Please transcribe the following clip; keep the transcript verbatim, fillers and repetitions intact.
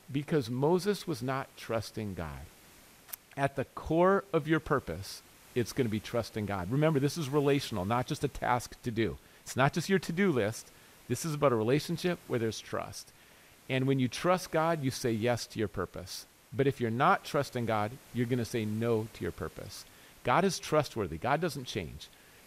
Because Moses was not trusting God. At the core of your purpose, it's going to be trusting God. Remember, this is relational, not just a task to do. It's not just your to-do list. This is about a relationship where there's trust. And when you trust God, you say yes to your purpose. But if you're not trusting God, you're going to say no to your purpose. God is trustworthy. God doesn't change.